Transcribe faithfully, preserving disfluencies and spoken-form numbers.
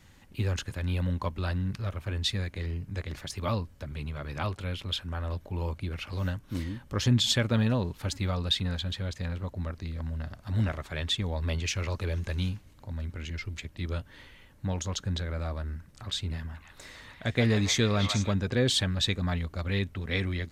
i doncs que teníem un cop l'any la referència d'aquell festival. També n'hi va haver d'altres, la Setmana del Color aquí a Barcelona, mm-hmm. però sense, certament el Festival de Cine de Sant Sebastián es va convertir en una, en una referència, o almenys això és el que vam tenir com a impressió subjectiva molts dels que ens agradaven al cinema. Aquella edició de l'any cinquanta-tres sembla ser que Mario Cabré, torero i